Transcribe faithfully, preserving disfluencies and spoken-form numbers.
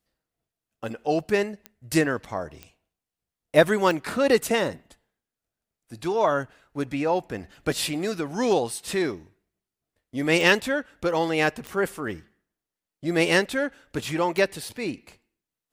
An open dinner party. Everyone could attend. The door would be open, but she knew the rules too. You may enter, but only at the periphery. You may enter, but you don't get to speak.